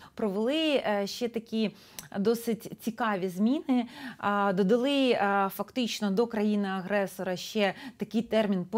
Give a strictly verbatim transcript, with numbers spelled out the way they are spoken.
Провели ще такі досить цікаві зміни, додали фактично до країни-агресора ще такий термін